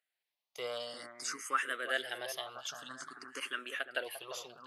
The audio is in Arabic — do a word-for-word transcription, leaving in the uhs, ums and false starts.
تشوف واحدة بدلها مثلا، تشوف اللي انت كنت بتحلم بيه حتى لو فلوسه